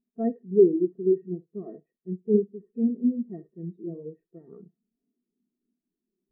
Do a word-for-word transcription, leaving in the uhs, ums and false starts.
Strike blue with solution of starch and stains the skin and intestines yellowish-brown.